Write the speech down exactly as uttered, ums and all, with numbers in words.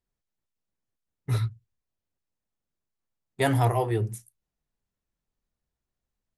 يا نهار ابيض.